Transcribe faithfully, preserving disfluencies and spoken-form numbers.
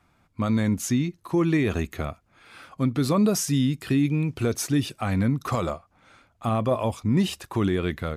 Man nennt sie Choleriker. Und besonders sie kriegen plötzlich einen Koller. Aber auch Nicht-Choleriker